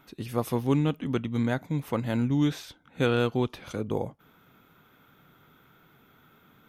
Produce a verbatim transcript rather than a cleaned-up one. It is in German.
Ich war verwundert über die Bemerkung von Herrn Luis Herrero Tejedor.